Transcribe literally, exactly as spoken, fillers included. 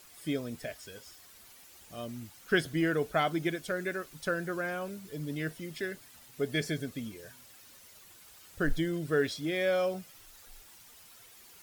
feeling Texas. Um, Chris Beard will probably get it turned it, turned around in the near future, but this isn't the year. Purdue versus Yale.